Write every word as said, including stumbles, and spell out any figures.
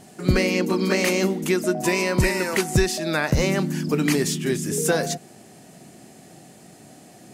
Man, but man, who gives a damn in the position I am? But the mistress is such.